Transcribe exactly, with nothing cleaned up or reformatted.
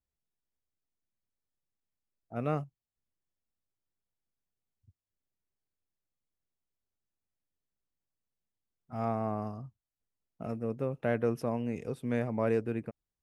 है ना। हाँ। हाँ, तो, तो टाइटल सॉन्ग उसमें हमारी अधूरी कहानी।